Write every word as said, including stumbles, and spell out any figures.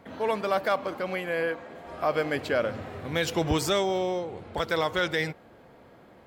O luăm de la capăt că mâine avem meci iară. Mergi cu Buzău, poate la fel de